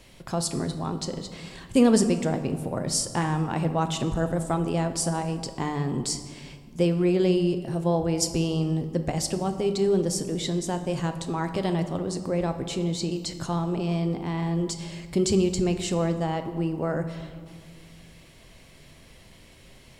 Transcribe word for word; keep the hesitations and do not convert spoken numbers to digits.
customers wanted. I think that was a big driving force. Um, I had watched Imperva from the outside, and they really have always been the best of what they do and the solutions that they have to market, and I thought it was a great opportunity to come in and continue to make sure that we were